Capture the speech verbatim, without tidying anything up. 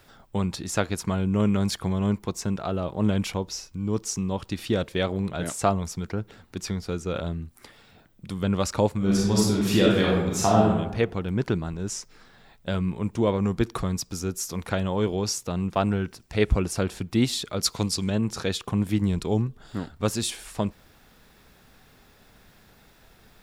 Und ich sage jetzt mal, neunundneunzig Komma neun Prozent aller Online-Shops nutzen noch die Fiat-Währung als ja. Zahlungsmittel, beziehungsweise ähm, du, wenn du was kaufen willst, musst du in Fiat-Währung bezahlen. Und wenn PayPal der Mittelmann ist ähm, und du aber nur Bitcoins besitzt und keine Euros, dann wandelt PayPal es halt für dich als Konsument recht convenient um, ja. was ich von